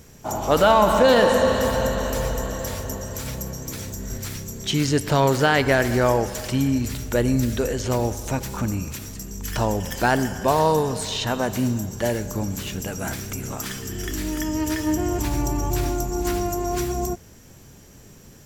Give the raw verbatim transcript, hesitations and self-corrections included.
خداحافظ. چیز تازه اگر یافتید بر این دو اضافه کنید تا بل باز شود این در گم شده بر دیوار.